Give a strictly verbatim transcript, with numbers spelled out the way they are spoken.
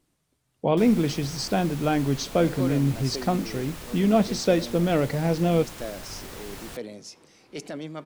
While English is the standard language spoken in his country, the United States of America has no...